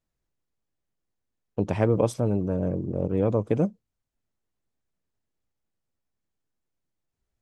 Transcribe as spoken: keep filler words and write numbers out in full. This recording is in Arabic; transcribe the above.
انت حابب اصلا ال- الرياضة وكده؟